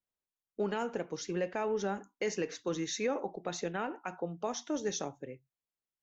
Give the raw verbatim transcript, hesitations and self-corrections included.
Una altra possible causa és l'exposició ocupacional a compostos de sofre.